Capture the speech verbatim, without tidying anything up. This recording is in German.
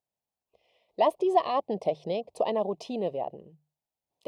Lass diese Atemtechnik zu einer Routine werden.